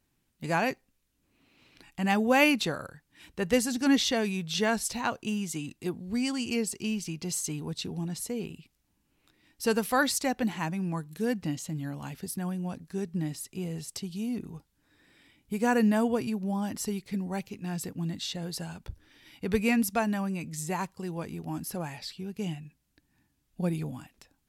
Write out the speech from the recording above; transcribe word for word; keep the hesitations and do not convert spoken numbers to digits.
You got it? And I wager that this is going to show you just how easy, it really is easy to see what you want to see. So the first step in having more goodness in your life is knowing what goodness is to you. You got to know what you want so you can recognize it when it shows up. It begins by knowing exactly what you want. So I ask you again, what do you want?